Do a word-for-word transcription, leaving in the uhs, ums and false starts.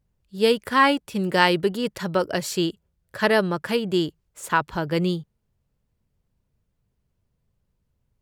ꯌꯩꯈꯥꯏ ꯊꯤꯟꯒꯥꯏꯕꯒꯤ ꯊꯕꯛ ꯑꯁꯤ ꯈꯔ ꯃꯈꯩꯗꯤ ꯁꯥꯐꯒꯅꯤ꯫